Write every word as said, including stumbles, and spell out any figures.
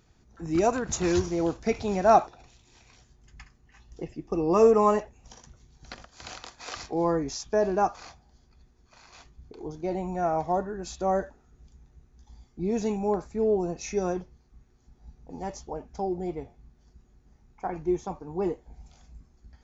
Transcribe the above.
the other two, they were picking it up. If you put a load on it, or you sped it up, it was getting uh, harder to start, using more fuel than it should, and that's when it told me to try to do something with it.